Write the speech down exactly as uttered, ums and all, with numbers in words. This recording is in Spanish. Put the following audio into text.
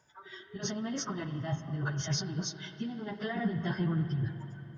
Los animales con la habilidad de localizar sonidos tienen una clara ventaja evolutiva.